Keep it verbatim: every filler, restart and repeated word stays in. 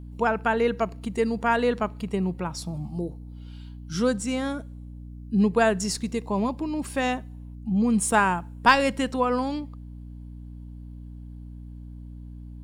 pour al parler, il pas quitter nous parler, il pas quitter nous placer son mot. Jodien nous pourrons discuter comment pour nous faire moun sa pas arrêter trop long